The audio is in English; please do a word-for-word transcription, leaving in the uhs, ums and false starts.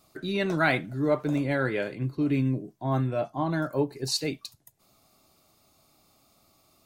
Ian Wright grew up in the area, including on the Honor Oak Estate.